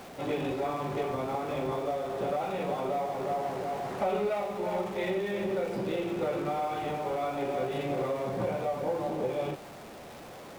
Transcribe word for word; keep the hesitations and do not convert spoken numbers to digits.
ये निजाम के बनाने वाला चलाने वाला अल्लाह को एक तस्लीम करना ये कुरान करीम का पहला मौजू है।